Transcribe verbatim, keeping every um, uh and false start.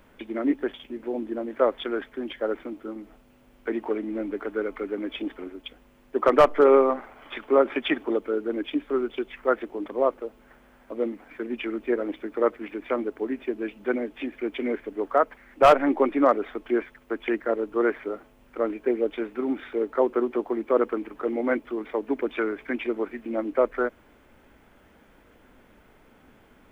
dinamită și vom dinamita acele stânci care sunt în pericol iminent de cădere pe D N cincisprezece. Deocamdată circula, se circulă pe D N cincisprezece, circulație controlată, avem serviciul rutier al Inspectoratului Județean de Poliție, deci D N cincisprezece nu este blocat, dar în continuare sfătuiesc pe cei care doresc să tranziteze acest drum să caute rute ocolitoare, pentru că în momentul sau după ce stâncile vor fi dinamitate,